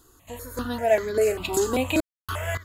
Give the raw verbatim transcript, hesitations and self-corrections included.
This is something that I really enjoy making.